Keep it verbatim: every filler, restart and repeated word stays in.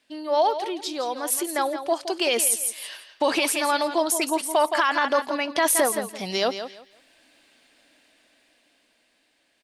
em outro idioma, senão o português. Porque senão eu não consigo focar na documentação, entendeu?